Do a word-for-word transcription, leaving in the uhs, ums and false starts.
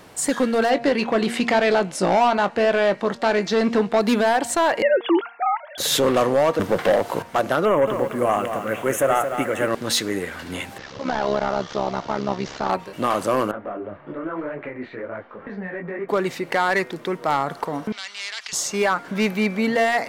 Secondo lei per riqualificare la zona, per portare gente un po' diversa? Sulla ruota un po' poco, ma intanto una ruota un po' più alta, perché questa era piccola, cioè non, non si vedeva niente. Com'è ora la zona qua al Novi Sad? No, la zona non è bella, non è un granché di sera, ecco. Bisognerebbe riqualificare tutto il parco in maniera che sia vivibile